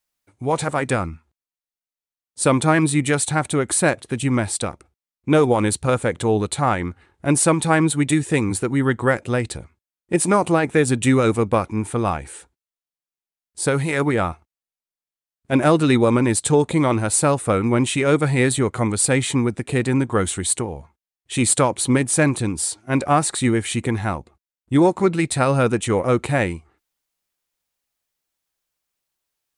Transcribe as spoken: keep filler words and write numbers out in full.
What have I done? Sometimes you just have to accept that you messed up. No one is perfect all the time, and sometimes we do things that we regret later. It's not like there's a do-over button for life. So here we are. An elderly woman is talking on her cell phone when she overhears your conversation with the kid in the grocery store. She stops mid-sentence and asks you if she can help. You awkwardly tell her that you're okay,